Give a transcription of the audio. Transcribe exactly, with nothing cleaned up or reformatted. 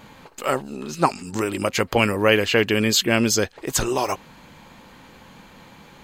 uh, there's not really much a point of a radio show doing Instagram, is there? It's a lot of